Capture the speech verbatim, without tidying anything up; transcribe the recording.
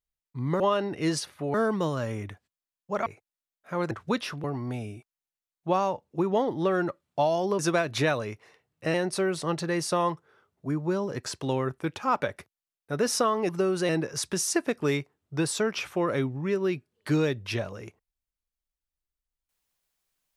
One is for marmalade. What are they? How are they? Which were me? While we won't learn all of about jelly and answers on today's song, we will explore the topic. Now this song is those, and specifically the search for a really good jelly.